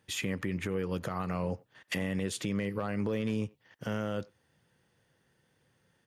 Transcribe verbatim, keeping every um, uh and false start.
champion Joey Logano and his teammate Ryan Blaney uh,